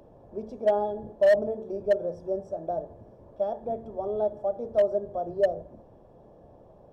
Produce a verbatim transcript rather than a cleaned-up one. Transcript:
which grant permanent legal residence and are capped at one lakh forty thousand per year